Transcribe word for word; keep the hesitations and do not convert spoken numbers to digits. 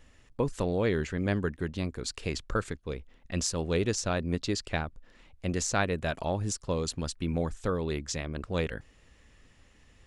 Both the lawyers remembered Gordyenko's case perfectly, and so laid aside Mitya's cap and decided that all his clothes must be more thoroughly examined later.